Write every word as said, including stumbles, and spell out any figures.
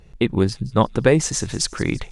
It was not the basis of his creed.